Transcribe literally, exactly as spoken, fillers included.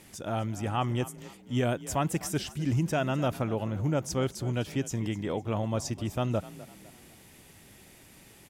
Ähm, sie haben jetzt ihr zwanzigstes Spiel hintereinander verloren mit hundertzwölf zu hundertvierzehn gegen die Oklahoma City Thunder.